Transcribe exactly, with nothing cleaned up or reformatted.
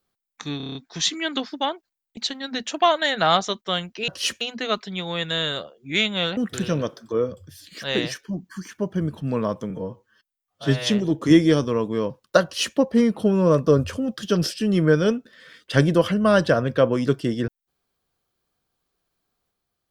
그 구십 년도 후반? 이천 년대 초반에 나왔었던 게임들 같은 경우에는 유행을 슈퍼투정 그 같은 거요? 슈퍼 네. 슈퍼 슈퍼 패미컴으로 나왔던 거. 제 예. 친구도 그 얘기하더라고요. 딱 슈퍼 패미컴으로 나왔던 총투정 수준이면은 자기도 할 만하지 않을까 뭐 이렇게 얘기를